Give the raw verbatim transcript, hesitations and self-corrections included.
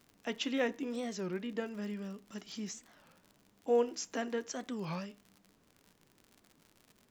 Actually, I think he has already done very well, but his own standards are too high.